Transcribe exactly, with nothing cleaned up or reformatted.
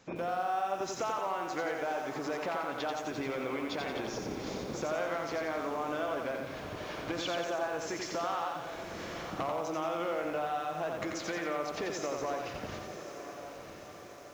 Uh, the start line's very bad because they can't adjust it here when the wind changes. So everyone's going over the line early, but this race I had a six start. I wasn't over and uh, had good speed and I was pissed. I was like,